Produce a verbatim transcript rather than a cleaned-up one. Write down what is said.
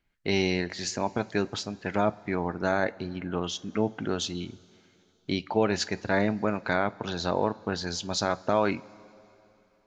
eh, el sistema operativo es bastante rápido, ¿verdad? Y los núcleos y, y cores que traen, bueno, cada procesador pues es más adaptado y